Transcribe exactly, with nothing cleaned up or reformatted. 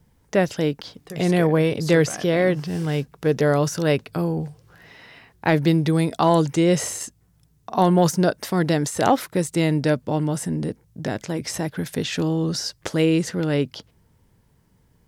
that like they're in a way they're scared and like, but they're also like, oh, I've been doing all this almost not for themselves, because they end up almost in the, that like sacrificial place where like